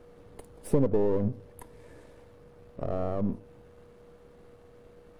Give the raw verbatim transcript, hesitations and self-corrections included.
Cinnabon. Um,